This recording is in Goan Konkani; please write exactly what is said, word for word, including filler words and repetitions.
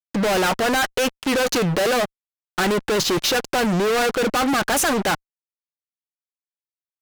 बॉला पोंदा एक किडो चिड्डलो आनी प्रशिक्षक तो निवळ करपाक म्हाका सांगता.